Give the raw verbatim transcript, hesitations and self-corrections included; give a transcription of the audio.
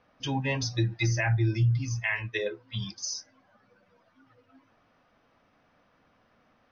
students with disabilities and their peers.